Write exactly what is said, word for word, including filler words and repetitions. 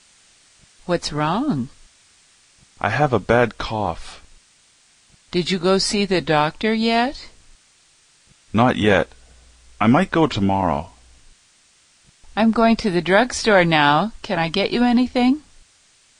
What's wrong? I have a bad cough. Did you go see the doctor yet? Not yet. I might go tomorrow. I'm going to the drugstore now. Can I get you anything?